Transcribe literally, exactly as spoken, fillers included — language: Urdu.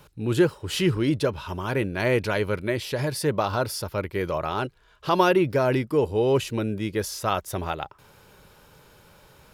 مجھے خوشی ہوئی جب ہمارے نئے ڈرائیور نے شہر سے باہر سفر کے دوران ہماری گاڑی کو ہوش مندی کے ساتھ سنبھالا۔